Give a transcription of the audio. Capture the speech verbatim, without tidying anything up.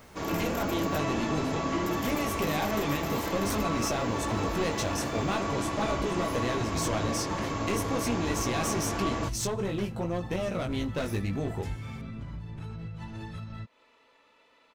Herramientas de dibujo. ¿Quieres crear elementos personalizados como flechas o marcos para tus materiales visuales? Es posible si haces clic sobre el icono de herramientas de dibujo.